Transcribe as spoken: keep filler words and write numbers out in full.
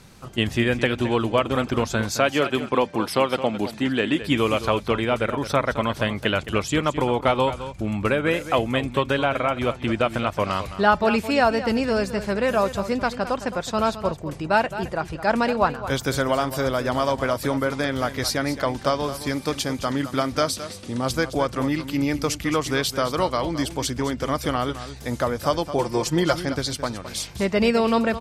Incidente que tuvo lugar durante unos ensayos de un propulsor de combustible líquido. Las autoridades rusas reconocen que la explosión ha provocado un breve aumento de la radioactividad en la zona. La policía ha detenido desde febrero a ochocientas catorce personas por cultivar y traficar marihuana. Este es el balance de la llamada Operación Verde, en la que se han incautado ciento ochenta mil plantas y más de cuatro mil quinientos kilos de esta droga, un dispositivo internacional encabezado por dos mil agentes españoles. Detenido un hombre